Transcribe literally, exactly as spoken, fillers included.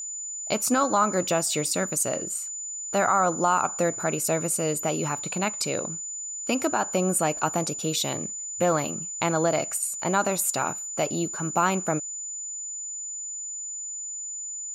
It's no longer just your services. There are a lot of third-party services that you have to connect to. Think about things like authentication, billing, analytics, and other stuff that you combine from